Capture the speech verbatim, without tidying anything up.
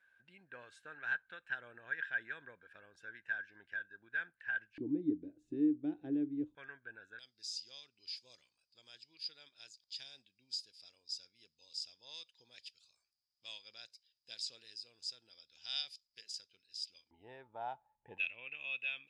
این داستان و حتی ترانه‌های خیام را به فرانسوی ترجمه کرده بودم، ترجمه بعثه و علوی خانم به نظرم بسیار دشوار آمد و مجبور شدم از چند دوست فرانسوی باسواد کمک بخواهم و عاقبت در سال هزار و نهصد و نود و هفت بعثت الاسلامیه و پدران آدم